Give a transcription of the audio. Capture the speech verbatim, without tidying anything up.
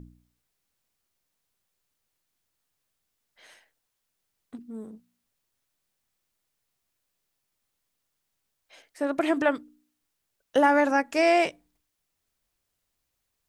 Ujú. O sea, por ejemplo, la verdad que